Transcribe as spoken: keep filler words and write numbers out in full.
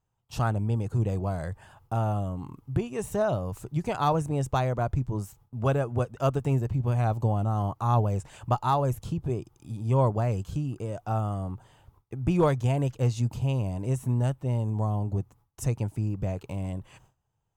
trying to mimic who they were. Um, be yourself. You can always be inspired by people's what what other things that people have going on, always, but always keep it your way. Keep it, um, be organic as you can. It's nothing wrong with taking feedback and